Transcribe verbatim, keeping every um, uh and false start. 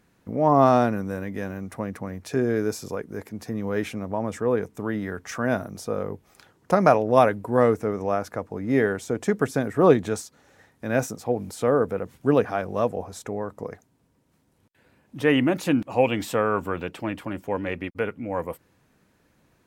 one, and then again in twenty twenty-two. This is like the continuation of almost really a three-year trend. So we're talking about a lot of growth over the last couple of years. So two percent is really just, in essence, hold and serve at a really high level historically. Jay, you mentioned holding serve or that twenty twenty-four may be a bit more of a